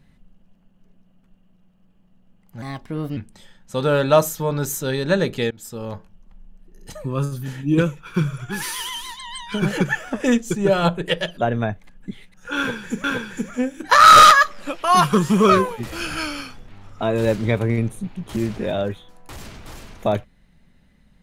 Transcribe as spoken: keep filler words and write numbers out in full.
Na, proven. So, the last one is uh, Lele Game, so. Was mit mir? Ist ja. Warte mal. Alter, der hat mich einfach instant gekillt, der Arsch. Fuck.